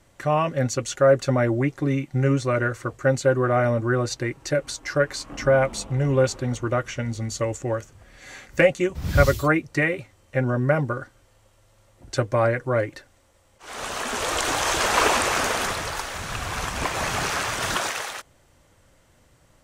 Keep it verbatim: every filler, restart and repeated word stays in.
com and subscribe to my weekly newsletter for Prince Edward Island real estate tips, tricks, traps, new listings, reductions, and so forth. Thank you. Have a great day, and remember to buy it right.